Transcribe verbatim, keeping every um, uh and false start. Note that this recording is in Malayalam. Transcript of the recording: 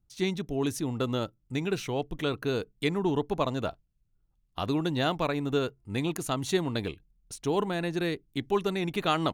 എക്സ്ചേഞ്ച് പോളിസി ഉണ്ടെന്ന് നിങ്ങടെ ഷോപ്പ് ക്ലർക്ക് എന്നോട് ഉറപ്പു പറഞ്ഞതാ, അതുകൊണ്ട് ഞാൻ പറയുന്നത് നിങ്ങൾക്ക് സംശയമുണ്ടെങ്കിൽ സ്റ്റോർ മാനേജരെ ഇപ്പോൾ തന്നെ എനിക്ക് കാണണം.